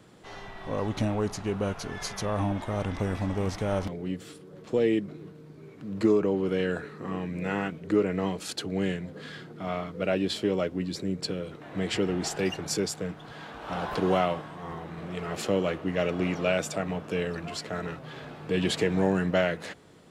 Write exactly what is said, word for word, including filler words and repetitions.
Well, we can't wait to get back to, to, to our home crowd and play in front of those guys. We've played good over there, um, not good enough to win, uh, but I just feel like we just need to make sure that we stay consistent uh, throughout. Um, you know, I felt like we got a lead last time up there and just kind of, they just came roaring back.